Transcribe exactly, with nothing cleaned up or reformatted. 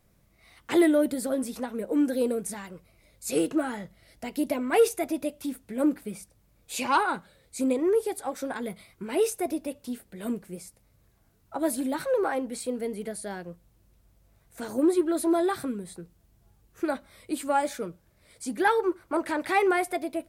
Alle Leute sollen sich nach mir umdrehen und sagen, seht mal, da geht der Meisterdetektiv Blomqvist. Ja, sie nennen mich jetzt auch schon alle Meisterdetektiv Blomqvist. Aber sie lachen immer ein bisschen, wenn sie das sagen. Warum sie bloß immer lachen müssen? Na, ich weiß schon. Sie glauben, man kann kein Meisterdetektiv